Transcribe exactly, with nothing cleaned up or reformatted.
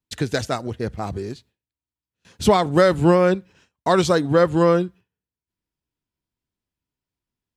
because that's not what hip hop is. That's why Rev Run, artists like Rev Run,